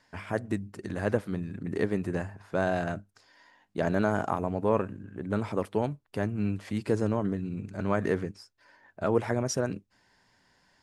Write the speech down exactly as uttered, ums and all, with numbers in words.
احدد الهدف من من الايفنت ده. ف يعني انا على مدار اللي انا حضرتهم كان في كذا نوع من انواع الايفنتس. اول حاجه مثلا